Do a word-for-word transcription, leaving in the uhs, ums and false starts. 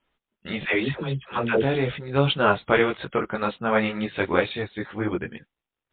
Независимость мандатариев не должна оспариваться только на основании несогласия с их выводами.